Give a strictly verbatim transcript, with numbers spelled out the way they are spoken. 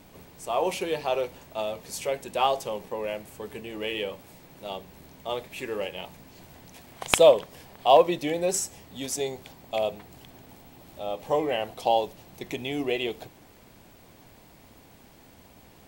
So I will show you how to uh, construct a dial tone program for G N U Radio um, on a computer right now. So I will be doing this using um, a program called the G N U Radio